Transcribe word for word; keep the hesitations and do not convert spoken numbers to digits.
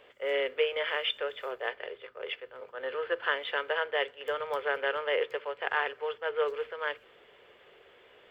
بین هشت تا چهارده درجه کاهش پیدا میکنه. روز پنجشنبه هم در گیلان و مازندران و ارتفاعات البرز و زاگرس مرکزی